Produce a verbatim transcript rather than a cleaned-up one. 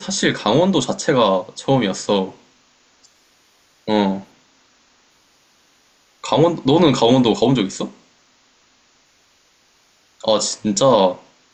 사실 강원도 자체가 처음이었어. 어. 강원, 너는 강원도 가본 적 있어? 아, 진짜?